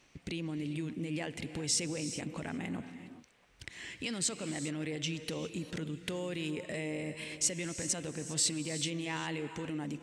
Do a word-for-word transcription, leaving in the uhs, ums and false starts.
il primo, negli, negli altri poi seguenti ancora meno. Io non so come abbiano reagito i produttori, eh, se abbiano pensato che fosse un'idea geniale oppure una di